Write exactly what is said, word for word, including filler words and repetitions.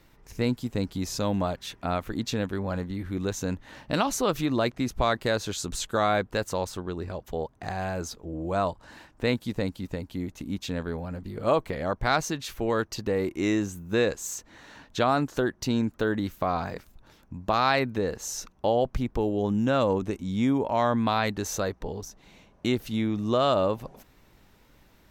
Thank you, thank you so much uh, for each and every one of you who listen. And also, if you like these podcasts or subscribe, that's also really helpful as well. Thank you, thank you, thank you to each and every one of you. Okay, our passage for today is this. John thirteen thirty-five. By this, all people will know that you are my disciples if you love